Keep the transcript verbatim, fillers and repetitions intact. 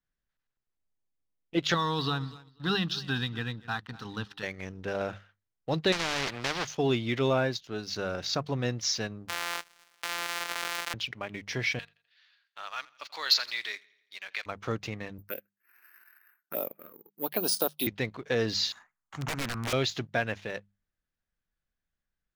Hey Charles, I'm really interested in getting back into lifting, and uh, one thing I never fully utilized was uh, supplements and attention to my nutrition. Um, I'm, of course, I need to, you know, get my protein in, but uh, what kind of stuff do you think is give me the most benefit?